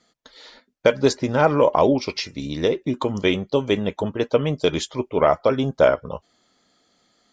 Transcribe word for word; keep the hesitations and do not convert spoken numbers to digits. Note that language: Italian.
Per destinarlo a uso civile, il convento venne completamente ristrutturato all'interno.